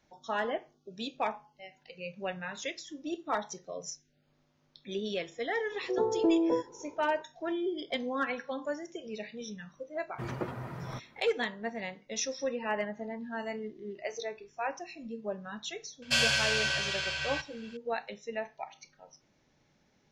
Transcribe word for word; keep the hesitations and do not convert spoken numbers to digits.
قالب وبي بارت هو الماتريكس وبي بارتيكلز اللي هي الفيلر اللي راح تعطيني صفات كل انواع الكومبوزيت اللي راح نجي ناخذها بعد. ايضا مثلا شوفوا لي هذا مثلا هذا الازرق الفاتح اللي هو الماتريكس، وهي هاي الازرق الطوف اللي هو الفيلر بارتيكلز.